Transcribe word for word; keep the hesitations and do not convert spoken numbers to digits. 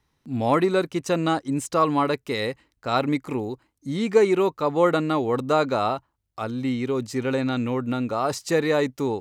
Modular ಕಿಚನ್ನ install ಮಾಡಕ್ಕೆ ಕಾರ್ಮಿಕ್ರು ಈಗ ಇರೋ ಕಬೋರ್ಡ್ ಅನ್ನ ಒಡ್ದಾಗ ಅಲ್ಲಿ ಇರೋ ಜಿರಳೆನ ನೋಡ್ ನಂಗ್ ಆಶ್ಚರ್ಯ ಆಯ್ತು.